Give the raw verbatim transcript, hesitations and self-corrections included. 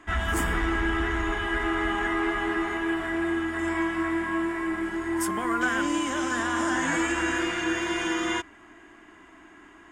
Tomorrowland.